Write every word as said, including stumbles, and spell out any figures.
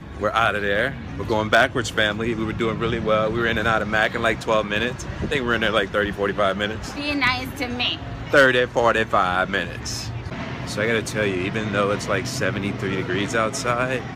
We're out of there. We're going backwards, family. We were doing really well. We were in and out of Mac in like twelve minutes. I think we were in there like thirty, forty-five minutes. Be nice to me. thirty, forty-five minutes. So I gotta tell you, even though it's like seventy-three degrees outside,